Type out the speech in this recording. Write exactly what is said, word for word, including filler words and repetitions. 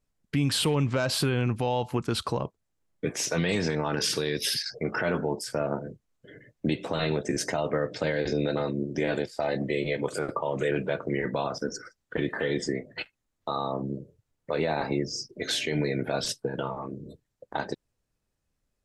being so invested and involved with this club? It's amazing, honestly. It's incredible to be playing with these caliber of players, and then on the other side, being able to call David Beckham your boss. It's pretty crazy. Um, but yeah, he's extremely invested um, at the